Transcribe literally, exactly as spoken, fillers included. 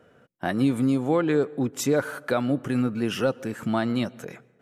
Они в неволе у тех, кому принадлежат их монеты.